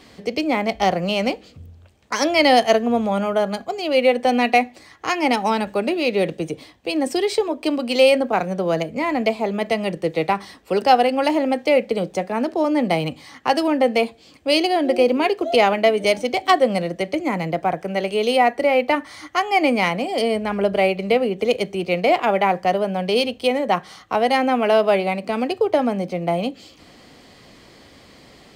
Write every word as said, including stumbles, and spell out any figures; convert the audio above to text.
എന്നിട്ട് ഞാൻ ഇറങ്ങിയെന്ന് അങ്ങനെ ഇറങ്ങുമ്പോൾ മോനോട് പറഞ്ഞു ഒന്ന് ഈ വീഡിയോ എടുത്ത് തന്നാട്ടെ. അങ്ങനെ ഓനെ കൊണ്ട് വീഡിയോ എടുപ്പിച്ച്. പിന്നെ സുരക്ഷ മുഖ്യം പുകിലേ എന്ന് പറഞ്ഞതുപോലെ ഞാൻ എൻ്റെ ഹെൽമെറ്റ് അങ്ങ് എടുത്തിട്ടാ ഫുൾ കവറിങ്ങുള്ള ഹെൽമെറ്റ് ഇട്ടിന് ഉച്ചക്കാന്ന് പോകുന്നുണ്ടായിന്. അതുകൊണ്ട് എന്തേ വെയിൽ കൊണ്ട് കരിമാടിക്കുട്ടി ആവണ്ട വിചാരിച്ചിട്ട് അതിങ്ങനെ എടുത്തിട്ട് ഞാൻ എൻ്റെ പറക്കും തലകയിൽ യാത്രയായിട്ടാ. അങ്ങനെ ഞാൻ നമ്മൾ ബ്രൈഡിൻ്റെ വീട്ടിൽ എത്തിയിട്ടുണ്ട്. അവിടെ ആൾക്കാർ വന്നുകൊണ്ടേ ഇരിക്കുന്നത്. ഇതാ അവരാ നമ്മളെ വഴി കാണിക്കാൻ വേണ്ടി കൂട്ടാൻ വന്നിട്ടുണ്ടായിന്.